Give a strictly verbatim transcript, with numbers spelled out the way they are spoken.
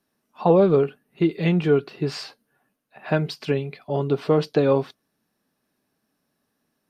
However, he injured his hamstring on the first day of